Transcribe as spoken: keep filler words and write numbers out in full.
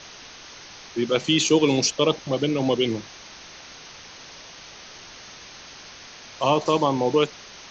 بيبقى في شغل مشترك ما بيننا وما بينهم. اه طبعا موضوع